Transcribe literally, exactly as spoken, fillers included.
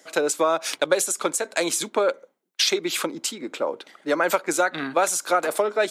Das war, dabei ist das Konzept eigentlich super schäbig von E T geklaut. Die haben einfach gesagt, mhm. was ist gerade erfolgreich?